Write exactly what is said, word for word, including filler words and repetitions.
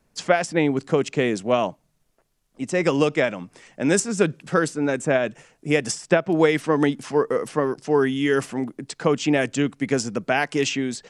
It's fascinating with Coach K as well. You take a look at him, and this is a person that's had, he had to step away from for for, for a year from coaching at Duke because of the back issues.